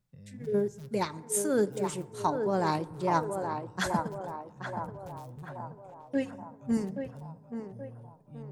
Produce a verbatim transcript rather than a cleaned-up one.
是两次，就是跑过来这样子。对，嗯，对，嗯。